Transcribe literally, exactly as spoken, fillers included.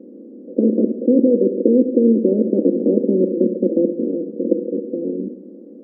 Von Oktober bis Ostern sollte ein Auto mit Wetterbrechen ausgerüstet sein.